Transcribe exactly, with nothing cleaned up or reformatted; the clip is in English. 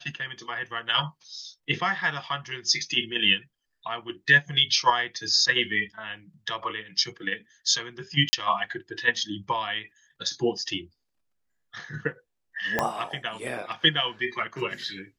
came into my head right now. If I had one hundred sixteen million, I would definitely try to save it and double it and triple it. So in the future, I could potentially buy a sports team. Wow. I think that would, yeah. I think that would be quite cool, actually.